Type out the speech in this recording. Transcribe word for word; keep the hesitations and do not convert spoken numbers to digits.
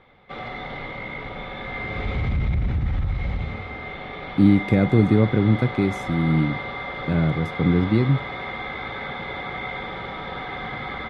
Y queda tu última pregunta que si la respondes bien,